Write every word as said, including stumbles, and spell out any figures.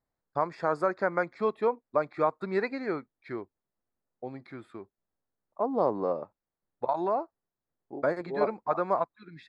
Tam şarjlarken ben Q atıyorum. Lan Q attığım yere geliyor Q. Onun Q'su. Allah Allah. Vallahi. Bu, ben gidiyorum bu... adama atıyorum